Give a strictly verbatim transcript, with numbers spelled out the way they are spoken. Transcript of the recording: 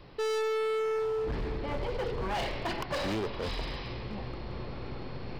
Yeah, this is great. Beautiful.